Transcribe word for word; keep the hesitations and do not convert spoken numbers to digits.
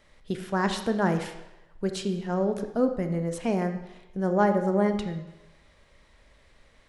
He flashed the knife, which he held open in his hand, in the light of the lantern.